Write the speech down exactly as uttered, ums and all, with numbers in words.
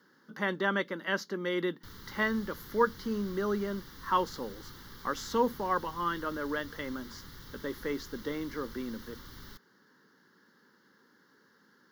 The pandemic, an estimated ten to fourteen million households are so far behind on their rent payments that they face the danger of being evicted.